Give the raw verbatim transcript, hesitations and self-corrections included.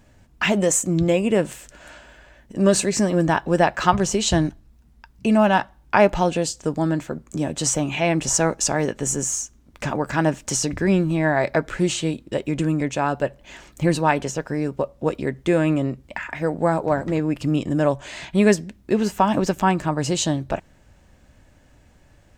I had this negative, most recently with that, with that conversation, you know what, I, I apologize to the woman for, you know, just saying, hey, I'm just so sorry that this is, we're kind of disagreeing here. I appreciate that you're doing your job, but here's why I disagree with what, what you're doing. And here, where, where maybe we can meet in the middle. And you guys, it was fine. It was a fine conversation, but